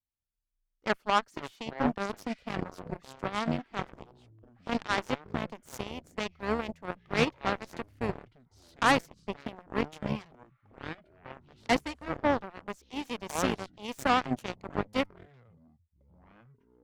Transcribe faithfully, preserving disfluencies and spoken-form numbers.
Their flocks of sheep and goats and camels grew strong and healthy. When Isaac planted seeds, they grew into a great harvest of food. Isaac became a rich man. As they grew older, it was easy to see that Esau and Jacob were different.